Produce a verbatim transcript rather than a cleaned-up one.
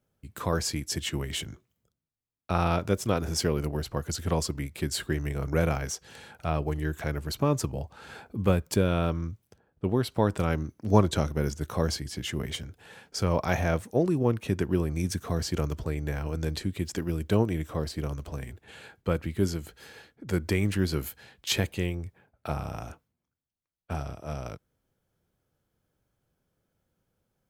car seat situation. Uh, that's not necessarily the worst part, because it could also be kids screaming on red eyes uh, when you're kind of responsible. But um, the worst part that I want to talk about is the car seat situation. So I have only one kid that really needs a car seat on the plane now, and then two kids that really don't need a car seat on the plane. But because of the dangers of checking uh, uh, uh,